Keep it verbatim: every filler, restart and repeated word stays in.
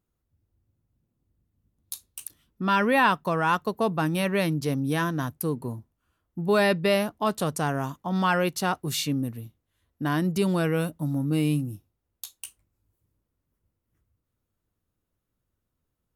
Maria kọrọ akụkọ banyere njem ya na Togo, bụ ebe ọ chọtara ọmarịcha osimiri na ndị nwere omume enyi.